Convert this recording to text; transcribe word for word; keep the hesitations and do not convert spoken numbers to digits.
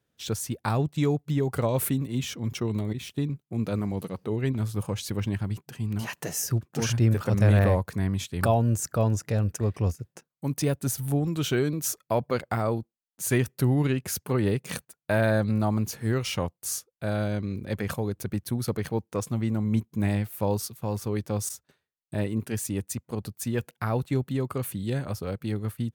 ist, dass sie Audiobiografin ist und Journalistin und auch eine Moderatorin. Also du kannst sie wahrscheinlich auch weiterhin noch. Ja, das ist super Stimme. Ich habe eine mega angenehme Stimme. Ganz, ganz gern zugelassen. Und sie hat ein wunderschönes, aber auch sehr trauriges Projekt ähm, namens Hörschatz. Ähm, eben, ich hole jetzt ein bisschen aus, aber ich wollte das noch, wie noch mitnehmen, falls, falls euch das äh, interessiert. Sie produziert Audiobiografien, also eine Biografie